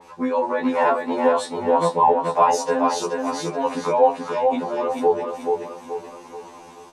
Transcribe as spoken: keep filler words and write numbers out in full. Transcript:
We already have the most, most of our devices, so we want to go in order for the